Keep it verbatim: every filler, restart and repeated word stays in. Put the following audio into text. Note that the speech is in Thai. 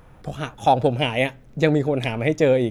พอของผมหายอ่ะยังมีคนหามาให้เจออีก